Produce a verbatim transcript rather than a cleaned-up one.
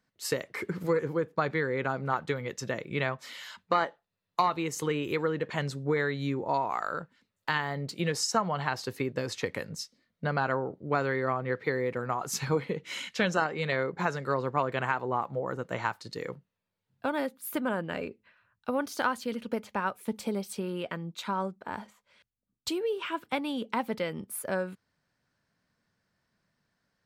sick with, with my period. I'm not doing it today, you know, but obviously it really depends where you are. And, you know, someone has to feed those chickens, no matter whether you're on your period or not. So it turns out, you know, peasant girls are probably going to have a lot more that they have to do. On a similar note, I wanted to ask you a little bit about fertility and childbirth. Do we have any evidence of